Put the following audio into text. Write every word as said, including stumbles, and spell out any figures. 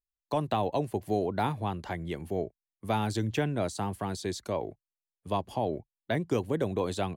Con tàu ông phục vụ đã hoàn thành nhiệm vụ và dừng chân ở San Francisco, và Paul đánh cược với đồng đội rằng